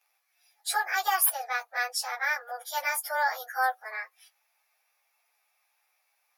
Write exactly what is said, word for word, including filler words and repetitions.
چون اگر ثروتمند شوم ممکن است تو را انکار کنم.